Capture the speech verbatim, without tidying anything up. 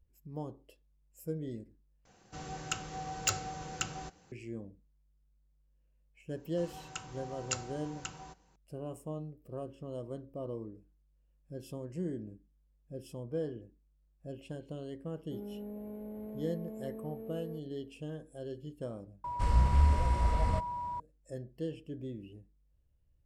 mot, femir. Région. Schnapies, la margendelle, trafan pratchon la bonne parole. Elles sont jeunes, elles sont belles, elles chantent des cantiques. Yen accompagne les chants à la guitare. Une tèche de bivie.